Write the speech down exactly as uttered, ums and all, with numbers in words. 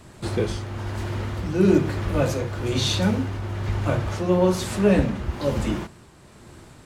This. Luke was a Christian, a close friend of the